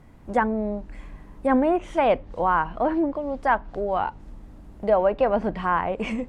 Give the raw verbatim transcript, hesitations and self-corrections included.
ยังยังไม่เสร็จว่ะเอ้ยมึงก็รู้จักกูอะเดี๋ยวไว้เก็บมาสุดท้าย